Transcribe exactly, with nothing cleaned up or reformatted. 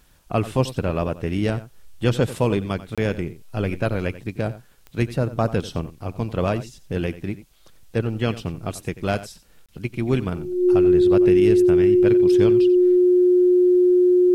Al Foster a la bateria, Joseph Foley McCreary a la guitarra elèctrica, Richard Patterson al contrabaix elèctric, Deron Johnson als teclats, Ricky Willman a les bateries també i percussions,